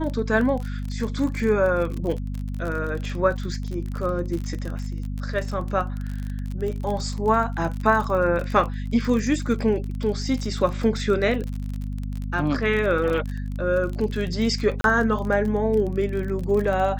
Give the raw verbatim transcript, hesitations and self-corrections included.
totalement. Surtout que, euh, bon, euh, tu vois, tout ce qui est code, et cetera, c'est très sympa. Mais en soi, à part... Enfin, euh, il faut juste que ton, ton site il soit fonctionnel. Après, euh, euh, qu'on te dise que, ah, normalement, on met le logo là,